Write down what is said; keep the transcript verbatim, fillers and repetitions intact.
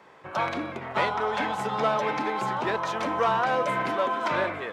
Ain't no use allowing things to get you riled. Love has been here.